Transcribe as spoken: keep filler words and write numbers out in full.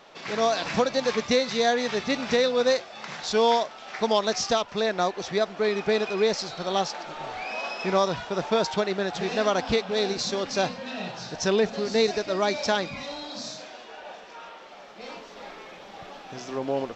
you know, put it into the danger area. They didn't deal with it. So, come on, let's start playing now, because we haven't really been at the races for the last, you know, the, for the first twenty minutes. We've never had a kick, really, so it's a, it's a lift we needed at the right time. Is there a moment